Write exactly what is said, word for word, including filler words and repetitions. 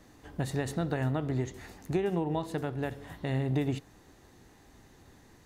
məsələsinə dayana bilir. Qeyri-normal səbəblər e, dedik.